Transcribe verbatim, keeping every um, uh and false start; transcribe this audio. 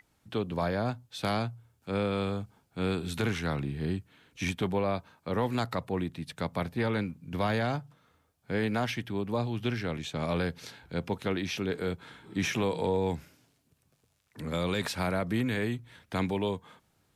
to dvaja sa e, e, zdržali. Hej. Čiže to bola rovnaká politická partia, len dvaja hej, naši tú odvahu, zdržali sa. Ale e, pokiaľ išle, e, išlo o e, Lex Harabin, hej, tam bolo